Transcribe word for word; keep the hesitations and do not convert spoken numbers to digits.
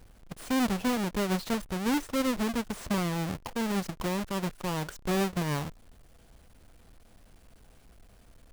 It seemed to him that there was just the least little hint of a smile in the corners of Grandfather Frog's brave mouth.